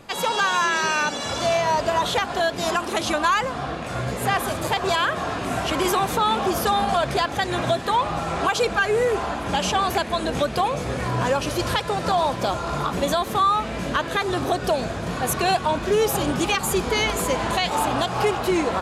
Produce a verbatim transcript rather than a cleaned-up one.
De la, de, de la charte des langues régionales, ça c'est très bien. J'ai des enfants qui, sont, qui apprennent le breton. Moi j'ai pas eu la chance d'apprendre le breton, alors je suis très contente. Mes enfants apprennent le breton, parce qu'en plus c'est une diversité, c'est notre culture.